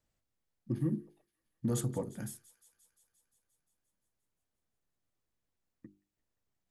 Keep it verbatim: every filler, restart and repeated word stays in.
Ujú. No soportas.